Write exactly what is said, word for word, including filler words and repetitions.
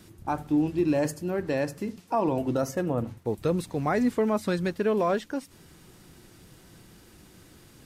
atuam de leste e nordeste ao longo da semana. Voltamos com mais informações meteorológicas